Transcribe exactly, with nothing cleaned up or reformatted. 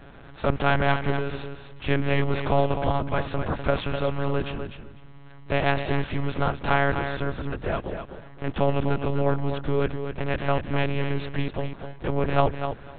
Sometime after this, Jim Day was called upon by some professors of religion. They asked him if he was not tired of serving the devil, and told him that the Lord was good and had helped many of his people and would help